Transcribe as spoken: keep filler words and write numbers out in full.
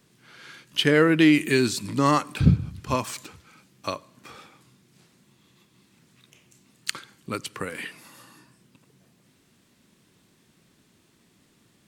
Charity is not puffed up. Let's pray.